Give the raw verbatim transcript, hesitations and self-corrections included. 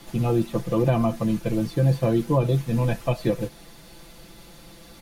sino dicho programa con intervenciones habituales en un espacio red.